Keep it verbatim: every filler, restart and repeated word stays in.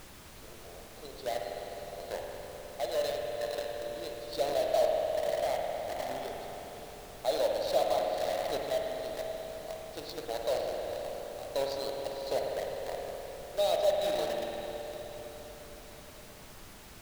更加的活动。还有呢，在这五月即将来到台大音乐节，还有我们下半年各家音乐节，这些活动都是很重要的。那在第五